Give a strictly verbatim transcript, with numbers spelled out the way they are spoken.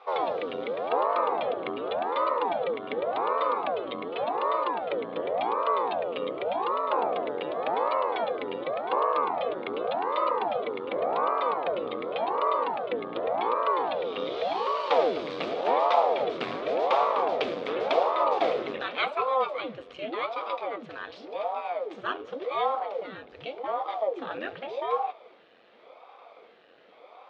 Zusammenzubringen und zu ermöglichen,